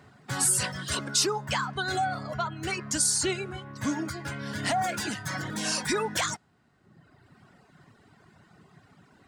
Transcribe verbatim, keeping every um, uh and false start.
But you got the love I need to see me through. Hey, you got